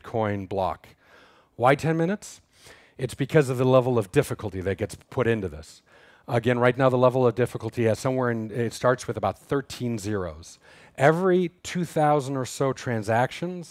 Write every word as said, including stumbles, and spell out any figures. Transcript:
Bitcoin block. Why ten minutes? It's because of the level of difficulty that gets put into this. Again, right now the level of difficulty has somewhere in, it starts with about thirteen zeros. Every two thousand or so transactions,